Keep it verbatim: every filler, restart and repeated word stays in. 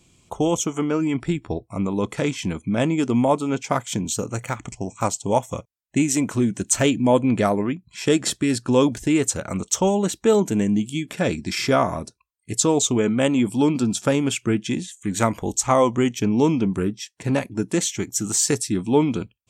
quarter of a million people and the location of many of the modern attractions that the capital has to offer. These include the Tate Modern Gallery, Shakespeare's Globe Theatre and the tallest building in the U K, the Shard. It's also where many of London's famous bridges, for example Tower Bridge and London Bridge, connect the district to the City of London.